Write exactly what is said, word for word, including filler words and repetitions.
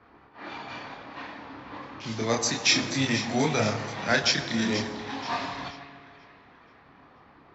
двадцать четыре года а четыре